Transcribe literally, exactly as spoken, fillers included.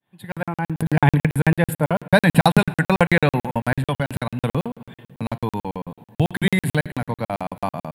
కదా ఆయన డిజైన్ చేస్తారా? కానీ చాలాసార్లు పెట్టలు అడిగారు మహేష్ బాబు ఫ్యాన్స్ అందరూ. నాకు పోక్రీ లైక్ నాకు ఒక